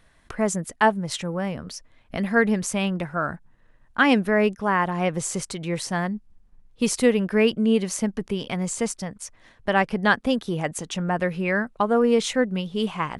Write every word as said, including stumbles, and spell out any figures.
presence of Mister Williams, and heard him saying to her, "I am very glad I have assisted your son. He stood in great need of sympathy and assistance, but I could not think he had such a mother here, although he assured me he had."